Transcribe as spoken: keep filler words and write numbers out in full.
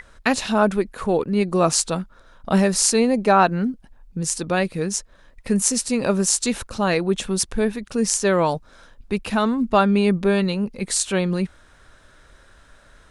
At Hardwick Court near Gloucester, I have seen a garden, Mister Baker's, consisting of a stiff clay which was perfectly sterile, become by mere burning extremely